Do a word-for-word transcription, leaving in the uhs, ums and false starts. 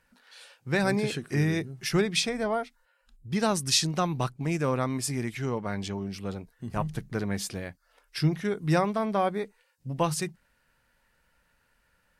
Ve ben hani e, şöyle bir şey de var. Biraz dışından bakmayı da öğrenmesi gerekiyor bence oyuncuların yaptıkları mesleğe. Çünkü bir yandan da abi bu bahset